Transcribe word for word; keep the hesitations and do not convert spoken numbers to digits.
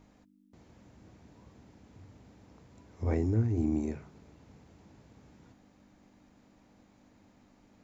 война и мир